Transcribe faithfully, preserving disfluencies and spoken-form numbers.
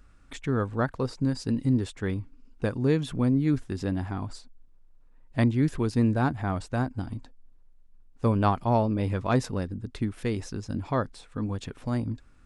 Mixture of recklessness and industry that lives when youth is in a house. And youth was in that house that night, though not all may have isolated the two faces and hearts from which it flamed.